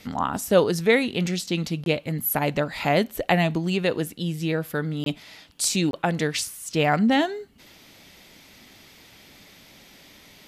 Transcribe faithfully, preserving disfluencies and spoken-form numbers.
law. So it was very interesting to get inside their heads. And I believe it was easier for me to understand them